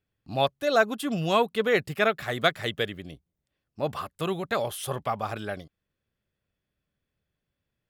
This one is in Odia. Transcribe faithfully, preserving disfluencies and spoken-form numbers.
ମତେ ଲାଗୁଚି ମୁଁ ଆଉ କେବେ ଏଠିକାର ଖାଇବା ଖାଇପାରିବିନି । ମୋ ଭାତରୁ ଗୋଟେ ଅସରପା ବାହାରିଲାଣି ।